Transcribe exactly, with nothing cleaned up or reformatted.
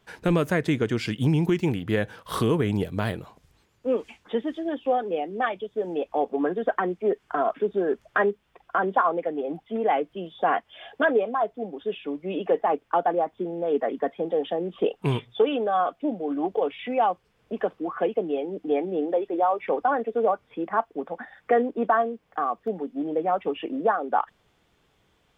那么在这个就是移民规定里边，何为年迈呢？嗯，其实就是说年迈就是年哦，我们就是按照呃，就是按按照那个年纪来计算。那年迈父母是属于一个在澳大利亚境内的一个签证申请，嗯，所以呢，父母如果需要一个符合一个年年龄的一个要求，当然就是说其他普通跟一般啊、呃、父母移民的要求是一样的。